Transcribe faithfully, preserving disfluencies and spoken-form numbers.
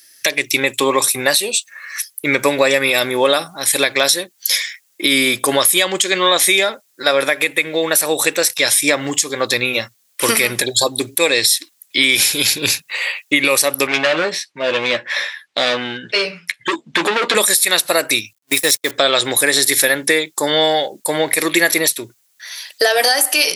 que tiene todos los gimnasios y me pongo ahí a mi, a mi bola a hacer la clase. Y como hacía mucho que no lo hacía, la verdad que tengo unas agujetas que hacía mucho que no tenía, porque entre los abductores y, y, y los abdominales, madre mía. Um, sí. ¿tú, ¿Tú cómo te lo gestionas para ti? Dices que para las mujeres es diferente. ¿Cómo, cómo, qué rutina tienes tú? La verdad es que